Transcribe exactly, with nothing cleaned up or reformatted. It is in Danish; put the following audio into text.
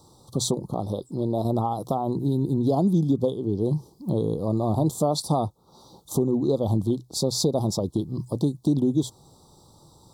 person, Karl Hall, men han har, der er en, en, en jernvilje bagved det, øh, og når han først har fundet ud af, hvad han vil, så sætter han sig igennem, og det, det lykkes.